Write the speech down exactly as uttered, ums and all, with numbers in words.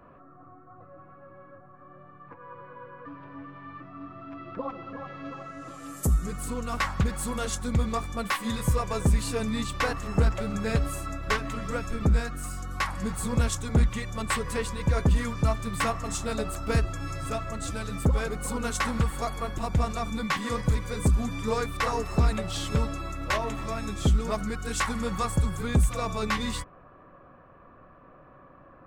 Mit so einer, mit so einer Stimme macht man vieles, aber sicher nicht Battle Rap im Netz. Battle Rap im Netz. Mit so einer Stimme geht man zur Technik A G und nach dem sagt man schnell ins Bett. Sagt man schnell ins Bett. Mit so einer Stimme fragt man Papa nach nem Bier und trinkt, wenn's gut läuft, auch einen Schluck. Auch einen Schluck. Mach mit der Stimme was du willst, aber nicht